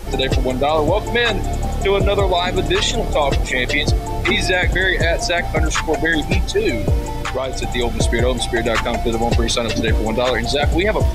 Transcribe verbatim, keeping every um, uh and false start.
today for one dollar. Welcome in to another live edition of Talk of Champions. He's Zach Berry at Zach underscore Berry. He too writes at the Open Spirit, open spirit dot com. Click on free sign up today for one dollar. And Zach, we have a